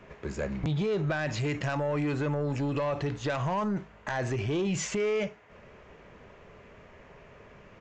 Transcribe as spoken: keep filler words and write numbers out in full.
بزنیم. میگه وجه تمایز موجودات جهان از حیث